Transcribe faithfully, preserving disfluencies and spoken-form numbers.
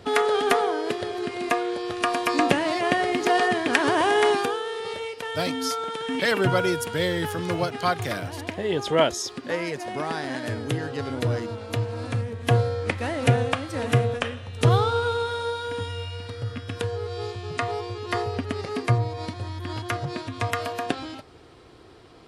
Thanks. Hey, everybody, it's Barry from the What Podcast. Hey, it's Russ. Hey, it's Brian, and we are giving away...